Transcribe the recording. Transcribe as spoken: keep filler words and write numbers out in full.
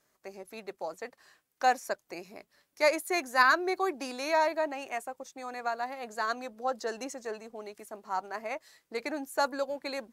सकते हैं, फी डिपॉजिट कर सकते हैं। क्या इससे एग्जाम में कोई डिले आएगा? नहीं, ऐसा कुछ नहीं होने वाला है। एग्जाम ये बहुत जल्दी से जल्दी होने की संभावना है, लेकिन उन सब लोगों के लिए